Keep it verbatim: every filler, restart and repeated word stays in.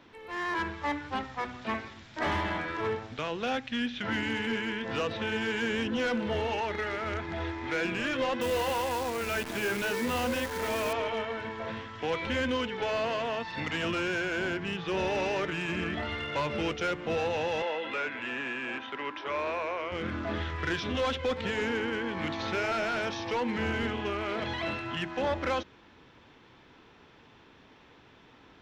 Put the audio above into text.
Далекий світ за синє море, веліла доля йти в незнаний край. Покинуть вас мрійливі зорі, пахуче поле, ліс, ручай. Прийшлось покинуть все, що миле, і попросту